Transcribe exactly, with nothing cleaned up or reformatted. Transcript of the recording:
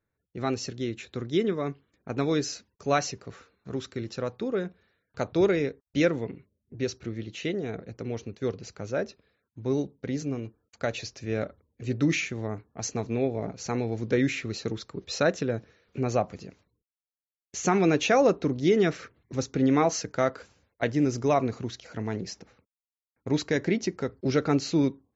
Ивана Сергеевича Тургенева, одного из классиков русской литературы, который первым, без преувеличения, это можно твердо сказать, был признан в качестве ведущего, основного, самого выдающегося русского писателя на Западе. С самого начала Тургенев воспринимался как один из главных русских романистов. Русская критика уже к концу